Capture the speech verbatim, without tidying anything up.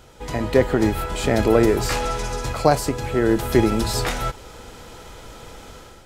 and decorative chandeliers. Classic period fittings